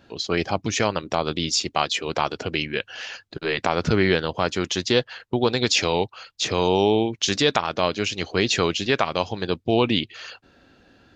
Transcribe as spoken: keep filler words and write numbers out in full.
所以他不需要那么大的力气把球打得特别远，对不对？打得特别远的话，就直接如果那个球球直接打到，就是你回球直接打到后面的玻璃，